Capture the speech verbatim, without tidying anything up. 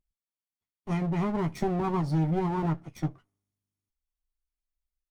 Em bi hev re çûn nava zêwiya wan a biçûk.